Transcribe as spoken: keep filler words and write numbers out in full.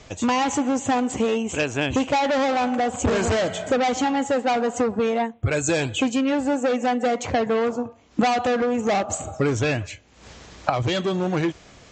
Maestro dos Santos Reis. Presente. Ricardo Rolando da Silva. Presente. Sebastião Venceslau da Silveira. Presente. Ednilson dos Reis Anzete Cardoso. Walter Luiz Lopes. Presente. Havendo o número